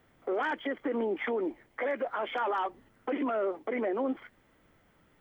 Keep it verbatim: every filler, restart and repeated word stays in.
la aceste minciuni, cred așa la primă, prim enunț,